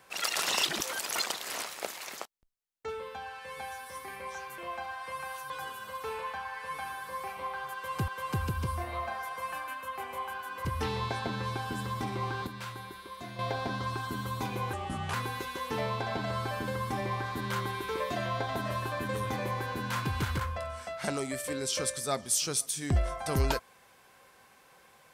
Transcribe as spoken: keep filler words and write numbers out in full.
I know you're feeling stressed cause I've been stressed too. Don't let